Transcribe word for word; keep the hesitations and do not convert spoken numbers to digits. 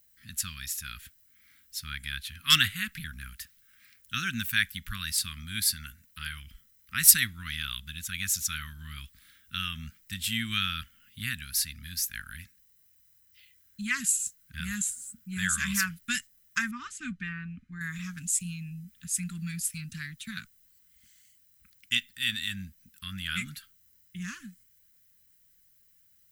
It's always tough. So I got you. On a happier note, other than the fact you probably saw moose in Isle, I say Royale, but it's I guess it's Isle Royale. Um, did you? Uh, you had to have seen moose there, right? Yes, yeah. yes, yes, I awesome. have. But I've also been where I haven't seen a single moose the entire trip. It in in on the island? It, yeah.